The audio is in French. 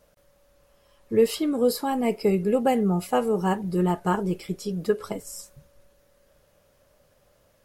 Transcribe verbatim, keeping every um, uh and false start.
Le film reçoit un accueil globalement favorable de la part des critiques de presse.